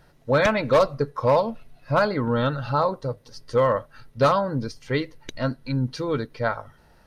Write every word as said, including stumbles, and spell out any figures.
When I got the call, Ali ran out of the store, down the street and into the car.